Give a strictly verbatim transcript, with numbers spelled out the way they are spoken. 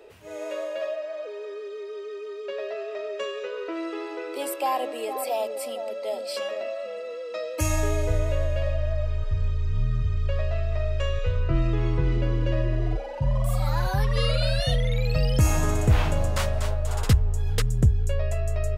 This gotta be a tag team production.